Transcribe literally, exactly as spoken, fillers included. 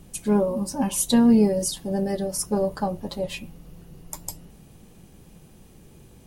Rules are still used for the middle school competition.